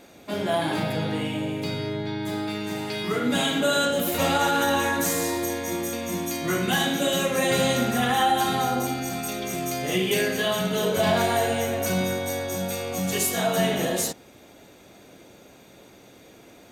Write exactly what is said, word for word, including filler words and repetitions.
Melancholy. Remember the first, remember it now. A year down the line, just how it has